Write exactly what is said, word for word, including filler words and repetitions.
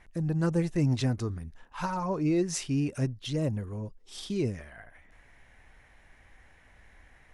And another thing, gentlemen, how is he a general here?